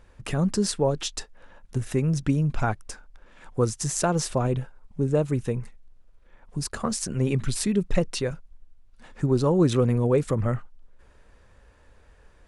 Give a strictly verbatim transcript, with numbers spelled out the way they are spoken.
Countess watched the things being packed, was dissatisfied with everything, was constantly in pursuit of Petya, who was always running away from her.